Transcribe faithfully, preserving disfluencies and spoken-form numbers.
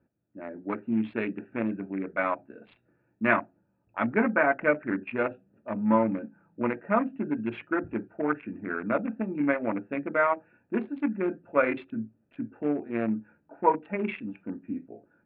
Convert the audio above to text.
Now, what can you say definitively about this? Now, I'm going to back up here just a moment. When it comes to the descriptive portion here, another thing you may want to think about, this is a good place to, to pull in quotations from people.